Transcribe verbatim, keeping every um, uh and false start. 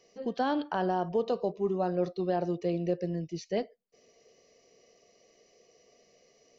lekutan ala boto kopuruan lortu behar dute independentistek?